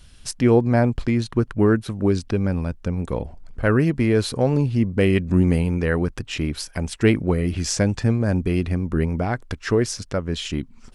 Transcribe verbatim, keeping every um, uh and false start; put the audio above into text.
Is the old man pleased with words of wisdom, and let them go. Paraebius only he bade remain there with the chiefs, and straightway he sent him and bade him bring back the choicest of his sheep.